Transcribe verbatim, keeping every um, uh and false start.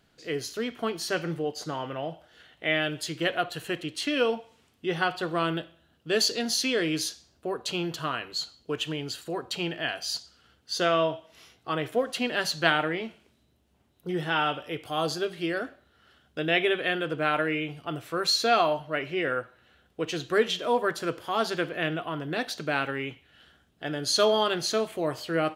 is three point seven volts nominal, and to get up to fifty-two, you have to run this in series fourteen times, which means fourteen S. So on a fourteen S battery, you have a positive here, the negative end of the battery on the first cell right here, which is bridged over to the positive end on the next battery, and then so on and so forth throughout